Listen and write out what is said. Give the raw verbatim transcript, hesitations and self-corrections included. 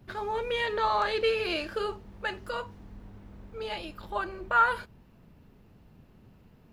คำว่าเมียน้อยดิคือมันก็เมียอีกคนปะ